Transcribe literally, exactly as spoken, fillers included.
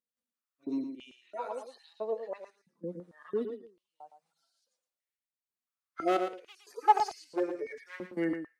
Uh, it's really good.